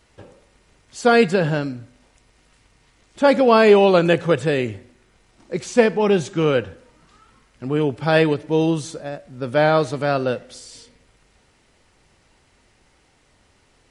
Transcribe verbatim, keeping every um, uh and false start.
say to him, take away all iniquity, accept what is good, and we will pay with bulls the vows of our lips.